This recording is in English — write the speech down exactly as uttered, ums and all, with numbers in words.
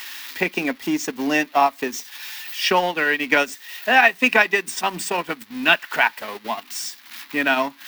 picking a piece of lint off his shoulder, and he goes, I think I did some sort of nutcracker once, you know.